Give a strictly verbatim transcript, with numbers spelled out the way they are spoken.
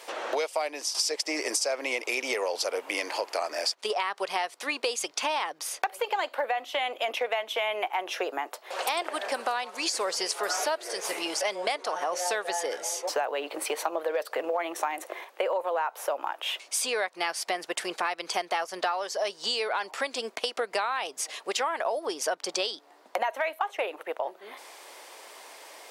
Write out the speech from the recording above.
We're finding sixty and seventy and eighty year olds that are being hooked on this. The app would have three basic tabs. I was thinking like prevention, intervention, and treatment. And would combine resources for substance abuse and mental health services. So that way you can see some of the risk and warning signs. They overlap so much. C R E C now spends between five and ten thousand dollars a year on printing paper guides, which aren't always up to date. And that's very frustrating for people. Mm-hmm.